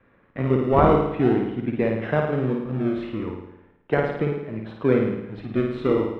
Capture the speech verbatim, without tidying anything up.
and with wild fury he began trampling under his heel, gasping and exclaiming as he did so,